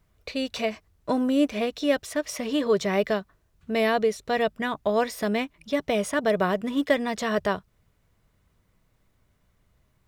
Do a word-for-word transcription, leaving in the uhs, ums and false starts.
ठीक है, उम्मीद है कि अब सब सही हो जाएगा। मैं अब इस पर अपना और समय या पैसा बर्बाद नहीं करना चाहता।